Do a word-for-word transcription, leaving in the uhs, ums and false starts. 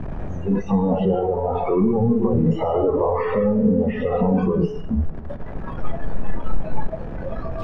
sechshundert Jahre nach Gründung war die Zahl der Baustellen in der Stadt am größten.